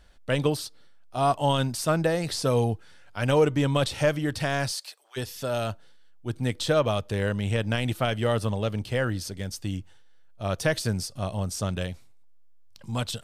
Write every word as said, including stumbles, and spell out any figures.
Bengals uh, on Sunday. So I know it'll be a much heavier task with uh, with Nick Chubb out there. I mean, he had ninety-five yards on eleven carries against the uh, Texans uh, on Sunday. Much